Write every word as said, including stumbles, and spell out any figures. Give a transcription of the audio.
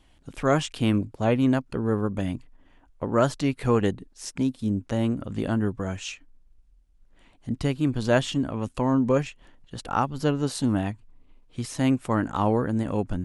The thrush came gliding up the river bank, a rusty-coated, sneaking thing of the underbrush, and taking possession of a thorn bush just opposite of the sumac, he sang for an hour in the open.